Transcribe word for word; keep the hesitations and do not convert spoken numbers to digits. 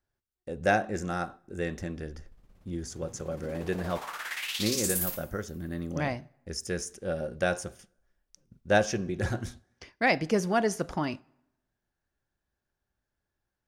that is not the intended use whatsoever. And it didn't help me. It didn't help that person in any way. Right. It's just, uh, that's a, that shouldn't be done. Right. Because what is the point?